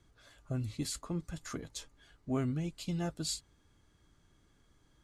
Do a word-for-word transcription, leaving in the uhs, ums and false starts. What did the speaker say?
and his compatriot were making up a